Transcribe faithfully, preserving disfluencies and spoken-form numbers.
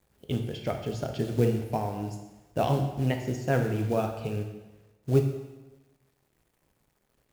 infrastructure such as wind farms that aren't necessarily working with